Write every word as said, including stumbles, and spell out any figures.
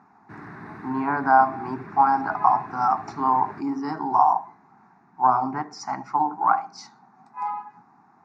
Near the midpoint of the floor is a low, rounded central ridge.